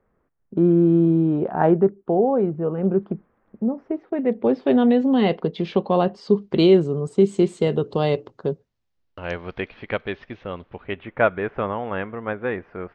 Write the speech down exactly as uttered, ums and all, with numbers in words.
E aí depois, eu lembro que, não sei se foi depois, foi na mesma época, tinha o chocolate surpresa, não sei se esse é da tua época. Ah, eu vou ter que ficar pesquisando, porque de cabeça eu não lembro, mas é isso. Eu